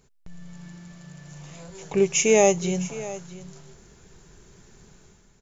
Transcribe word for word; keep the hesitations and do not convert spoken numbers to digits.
включи один